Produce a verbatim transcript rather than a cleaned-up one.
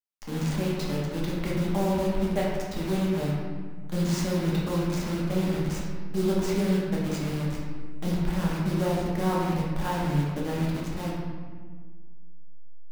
Since nature would have given all they possessed to win her, and so would old Saint Amos, who looks healing for his years, and Pan, who wears the garland of pioneer for London's head.